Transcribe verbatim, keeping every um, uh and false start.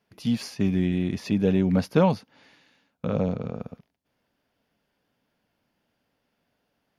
L'objectif, c'est d'essayer d'aller au Masters. Euh,